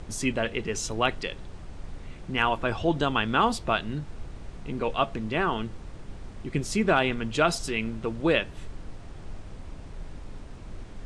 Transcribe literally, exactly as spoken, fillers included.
see that it is selected. Now if I hold down my mouse button and go up and down, you can see that I am adjusting the width